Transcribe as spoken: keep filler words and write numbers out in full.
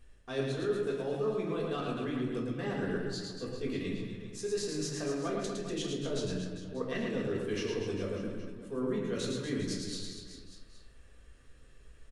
I observe that although we might not agree with the manners of picketing, citizens have a right to petition the President or any other official of the government for a redress of grievances.